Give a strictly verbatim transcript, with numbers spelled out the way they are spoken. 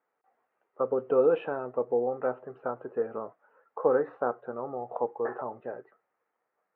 و با داداشم و بابام رفتیم سمت تهران. کارای ثبت نام و خوابگاهی تموم کردیم.